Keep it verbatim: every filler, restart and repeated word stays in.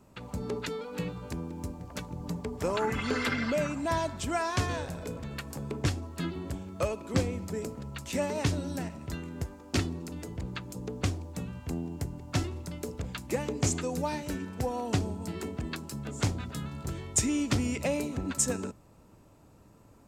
Though you may not drive a great big Cadillac, against the white walls, T V antenna